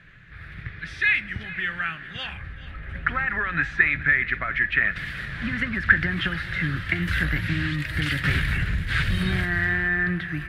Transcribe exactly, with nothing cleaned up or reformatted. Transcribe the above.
A shame you won't be around long. Glad we're on the same page about your chances. Using his credentials to enter the AIM database. And we